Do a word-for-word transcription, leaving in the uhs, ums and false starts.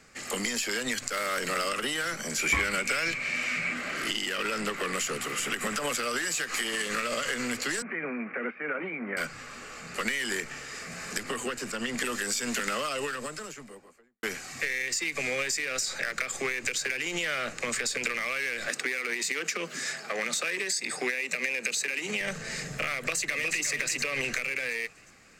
Comienzo de año está en Olavarría, en su ciudad natal, y hablando con nosotros. Le contamos a la audiencia que en, en Estudiantes en un tercera línea, ponele. Después jugaste también creo que en Centro Naval. Bueno, contanos un poco, Felipe. Eh, sí, como vos decías, acá jugué tercera línea, después fui a Centro Naval a estudiar a los dieciocho, a Buenos Aires, y jugué ahí también de tercera línea. Ah, básicamente hice casi toda mi carrera de